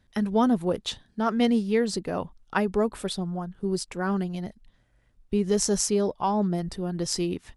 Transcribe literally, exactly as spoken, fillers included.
and one of which, not many years ago, I broke for someone who was drowning in it. Be this a seal all men to undeceive.